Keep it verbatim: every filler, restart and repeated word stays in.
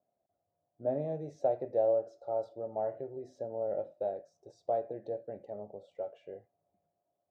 Many of these psychedelics cause remarkably similar effects, despite their different chemical structure.